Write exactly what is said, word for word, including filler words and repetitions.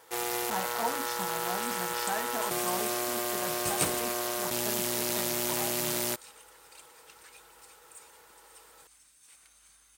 Bei Oldtimern sind Schalter und Leuchten für das Stadtlicht noch völlig lebendig vorhanden.